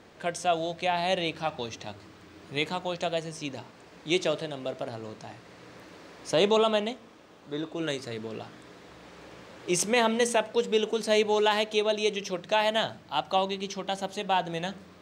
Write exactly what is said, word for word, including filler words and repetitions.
खट सा वो क्या है, रेखा कोष्ठक। रेखा कोष्ठक ऐसे सीधा, ये चौथे नंबर पर हल होता है। सही बोला मैंने? बिल्कुल नहीं सही बोला। इसमें हमने सब कुछ बिल्कुल सही बोला है, केवल ये जो छोटका है ना, आप कहोगे कि छोटा सबसे बाद में ना,